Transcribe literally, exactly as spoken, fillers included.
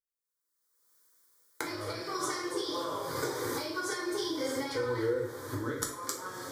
April seventeenth. April seventeenth is the day.